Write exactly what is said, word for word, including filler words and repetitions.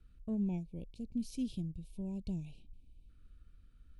Oh, Margaret, let me see him before I die."